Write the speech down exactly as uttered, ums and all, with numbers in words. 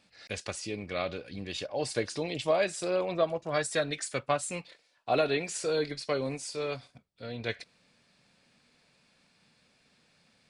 Es passieren gerade irgendwelche Auswechslungen. Ich weiß, äh, unser Motto heißt ja nichts verpassen. Allerdings äh, gibt es bei uns äh, in der